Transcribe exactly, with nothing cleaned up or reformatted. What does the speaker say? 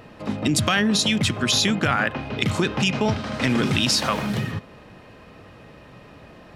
inspires you to pursue God, equip people, and release hope.